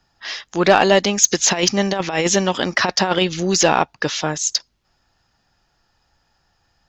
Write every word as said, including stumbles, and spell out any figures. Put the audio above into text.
wurde allerdings bezeichnenderweise noch in Katarivuse abgefasst.